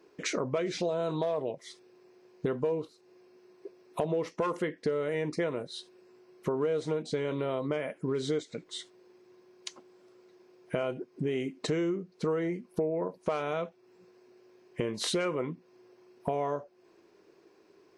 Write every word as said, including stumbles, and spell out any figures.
are baseline models. They're both almost perfect uh, antennas for resonance and uh, resistance. Uh, the two, three, four, five, and seven are